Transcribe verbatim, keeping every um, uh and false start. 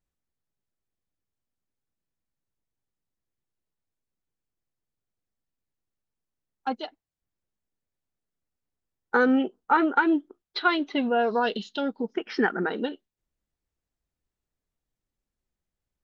I don't, um, I'm I'm trying to uh, write historical fiction at the moment.